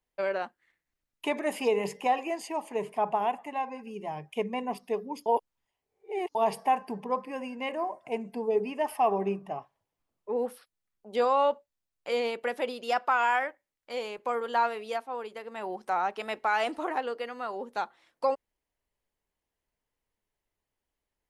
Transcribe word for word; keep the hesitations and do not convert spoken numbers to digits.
la verdad. ¿Qué prefieres? ¿Que alguien se ofrezca a pagarte la bebida que menos te gusta o, eh, o gastar tu propio dinero en tu bebida favorita? Uf, yo eh, preferiría pagar eh, por la bebida favorita que me gusta, a que me paguen por algo que no me gusta. Como